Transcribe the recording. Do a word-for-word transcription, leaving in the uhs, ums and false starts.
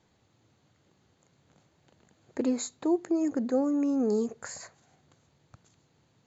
преступник доминикс